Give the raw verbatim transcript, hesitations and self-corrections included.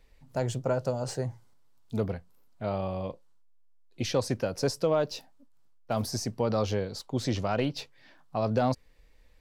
Takže preto asi. Dobre. Uh, išiel si teda cestovať, tam si si povedal, že skúsiš variť, ale v danom